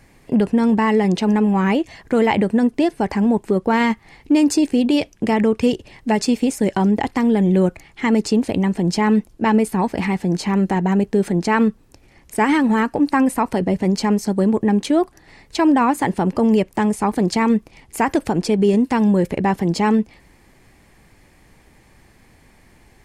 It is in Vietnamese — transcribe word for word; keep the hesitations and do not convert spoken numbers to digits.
được nâng ba lần trong năm ngoái, rồi lại được nâng tiếp vào tháng một vừa qua, nên chi phí điện, ga đô thị và chi phí sưởi ấm đã tăng lần lượt hai mươi chín phẩy năm phần trăm, ba mươi sáu phẩy hai phần trăm và ba mươi tư phần trăm. Giá hàng hóa cũng tăng sáu phẩy bảy phần trăm so với một năm trước, trong đó sản phẩm công nghiệp tăng sáu phần trăm, giá thực phẩm chế biến tăng mười phẩy ba phần trăm,